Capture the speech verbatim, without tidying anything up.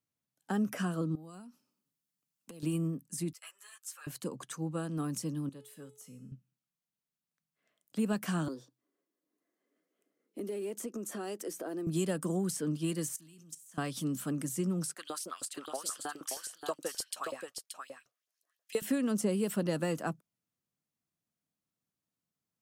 An Karl Mohr, Berlin-Südende, zwölfter Oktober neunzehnhundertvierzehn. Lieber Karl, in der jetzigen Zeit ist einem jeder Gruß und jedes Lebenszeichen von Gesinnungsgenossen aus dem Ausland doppelt teuer. doppelt teuer. Wir fühlen uns ja hier von der Welt ab.